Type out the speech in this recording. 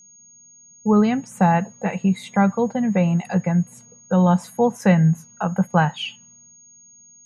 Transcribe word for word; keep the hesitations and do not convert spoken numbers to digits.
Williams said that he struggled in vain against the lustful sins of the flesh.